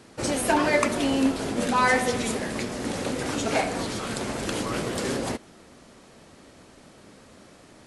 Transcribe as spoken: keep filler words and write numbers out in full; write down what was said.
which is somewhere between Mars and Jupiter. Okay.